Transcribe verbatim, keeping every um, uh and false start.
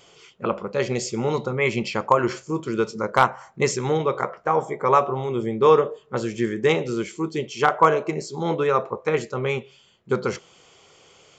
ela protege nesse mundo também, a gente já colhe os frutos da tzedakah nesse mundo, a capital fica lá para o mundo vindouro, mas os dividendos, os frutos a gente já colhe aqui nesse mundo e ela protege também de outras coisas.